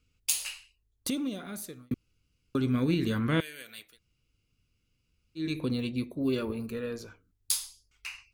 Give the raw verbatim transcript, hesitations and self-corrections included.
Timu ya Arsenal goli mawili ambayo yanaipeleka ili kwenye ligi kuu ya Uingereza.